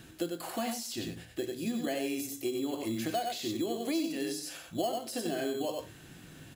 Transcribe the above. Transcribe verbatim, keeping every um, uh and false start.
the question that you raised in your introduction. Your readers want to know what